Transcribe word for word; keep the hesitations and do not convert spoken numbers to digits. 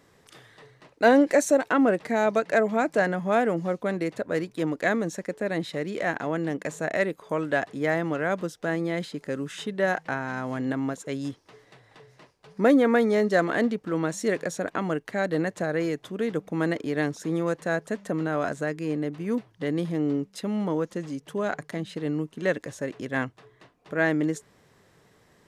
Ɗan ƙasar Amurka baƙar fata na farin farkon da ya taɓa riƙe muƙamin sakataren shari'a a wannan ƙasa Eric Holder ya yi murabus bayan ya shekaru shida a wannan matsayi. Manya-manyan jami'an diflomasiyyar ƙasar Amurka da na tarayyar Turai da kuma na Iran sun yi wata tattaunawa a zagaye na biyu da nihin cimma wata jituwa a kan shirin nukiliyar ƙasar Iran. Prime Minister